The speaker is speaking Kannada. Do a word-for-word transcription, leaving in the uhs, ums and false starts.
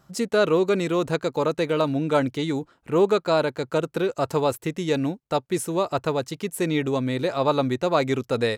ವರ್ಜಿತ ರೋಗನಿರೋಧಕ ಕೊರತೆಗಳ ಮುಂಗಾಣ್ಕೆಯು ರೋಗಕಾರಕ ಕರ್ತೃ ಅಥವಾ ಸ್ಥಿತಿಯನ್ನು ತಪ್ಪಿಸುವ ಅಥವಾ ಚಿಕಿತ್ಸೆ ನೀಡುವ ಮೇಲೆ ಅವಲಂಬಿತವಾಗಿರುತ್ತದೆ.